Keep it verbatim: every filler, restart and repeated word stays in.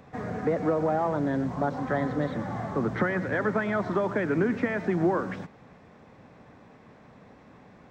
bit real well, and then busted transmission. So the trans, everything else is okay. The new chassis works.